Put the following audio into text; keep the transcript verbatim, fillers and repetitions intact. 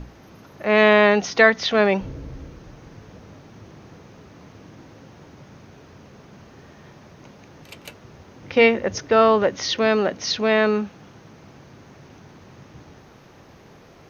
And start swimming. Okay, let's go. Let's swim. Let's swim.